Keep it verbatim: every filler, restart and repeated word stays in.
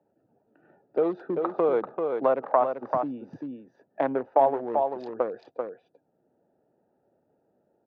Those who Those could, could fled across, fled across the, seas, the seas, and their followers, followers dispersed. dispersed.